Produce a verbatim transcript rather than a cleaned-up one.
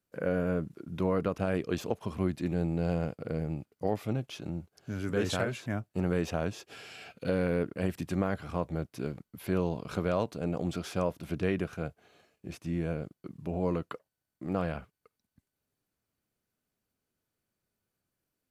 Uh, doordat hij is opgegroeid in een, uh, een orphanage, een, dus een weeshuis, weeshuis ja. in een weeshuis, uh, heeft hij te maken gehad met uh, veel geweld. En om zichzelf te verdedigen is hij uh, behoorlijk, nou ja,